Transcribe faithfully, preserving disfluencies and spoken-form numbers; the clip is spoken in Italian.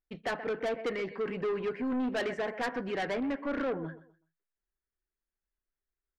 città protette nel corridoio che univa l'esarcato di Ravenna con Roma.